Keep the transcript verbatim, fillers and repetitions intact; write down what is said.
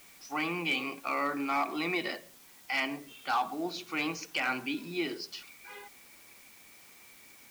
Stringing are not limited, and double strings can be used.